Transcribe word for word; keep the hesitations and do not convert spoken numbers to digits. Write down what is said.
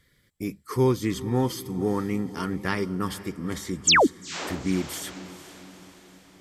It causes most warning and diagnostic messages to be